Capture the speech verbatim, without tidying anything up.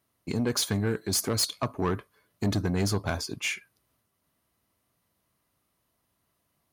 The index finger is thrust upward into the nasal passage.